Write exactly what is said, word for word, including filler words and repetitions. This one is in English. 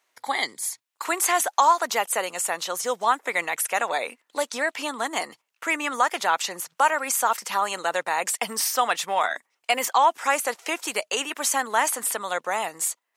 Quince. Quince has all the jet-setting essentials you'll want for your next getaway, like European linen, premium luggage options, buttery soft Italian leather bags, and so much more. And is all priced at fifty to eighty percent less than similar brands.